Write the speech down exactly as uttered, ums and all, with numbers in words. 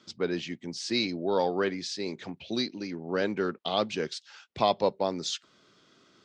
But as you can see, we're already seeing completely rendered objects pop up on the screen.